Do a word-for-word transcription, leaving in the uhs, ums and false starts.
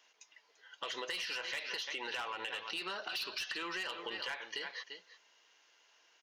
Els mateixos efectes tindrà la negativa a subscriure el contracte